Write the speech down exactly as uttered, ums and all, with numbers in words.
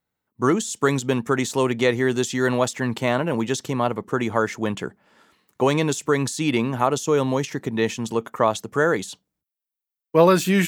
Bruce, spring's been pretty slow to get here this year in Western Canada, and we just came out of a pretty harsh winter. Going into spring seeding, how do soil moisture conditions look across the prairies? Well, as usual,